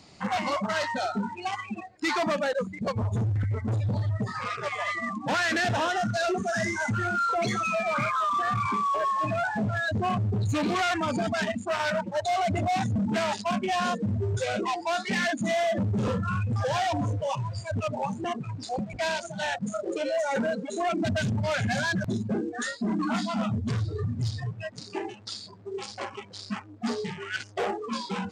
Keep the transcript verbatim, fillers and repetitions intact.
কি কব বাইদেউ কি কব হয় এনে ধৰণৰ তেওঁলোকৰ জুমুৰাৰ মাজত আহিছো আৰু ক'ব লাগিব যে অসমীয়া অসমীয়াৰ যে ভূমিকা আছিলে জুমুৰাৰ ক্ষেত্ৰত বৰ হেৰান